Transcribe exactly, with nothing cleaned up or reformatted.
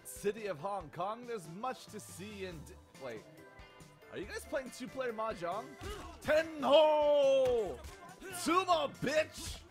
City of Hong Kong, there's much to see and... Wait. Are you guys playing two-player Mahjong? Ten-ho! Sumo, bitch!